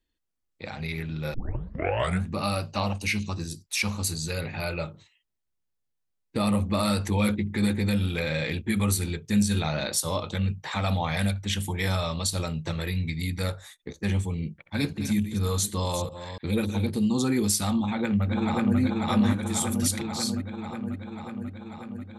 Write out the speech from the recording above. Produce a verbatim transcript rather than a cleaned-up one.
يعني ال- عارف بقى تعرف تشخص تشخص ازاي الحالة، تعرف بقى تواكب كده كده ال- البيبرز اللي بتنزل، على سواء كانت حالة معينة اكتشفوا ليها مثلا تمارين جديدة، اكتشفوا إن- حاجات كتير كده يا اسطى، غير الحاجات النظري. بس أهم حاجة المجال العملي، أهم حاجة في السوفت سكيلز.